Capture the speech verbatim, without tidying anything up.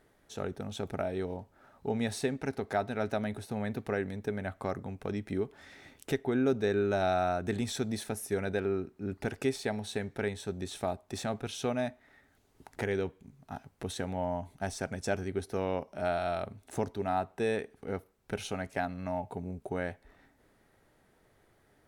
Di solito non saprei, o, o mi ha sempre toccato in realtà, ma in questo momento probabilmente me ne accorgo un po' di più, che è quello del, dell'insoddisfazione, del perché siamo sempre insoddisfatti. Siamo persone, credo eh, possiamo esserne certi di questo, eh, fortunate, eh, persone che hanno comunque